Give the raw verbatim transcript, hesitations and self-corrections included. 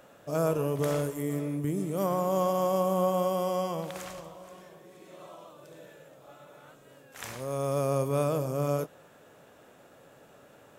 أربعين بيا أبد